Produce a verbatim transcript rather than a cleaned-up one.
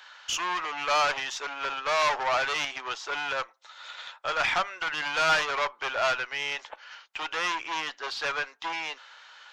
Resulullah sallallahu alayhi wa sallam. Alhamdulillahi Rabbil Alameen. Today is the seventeenth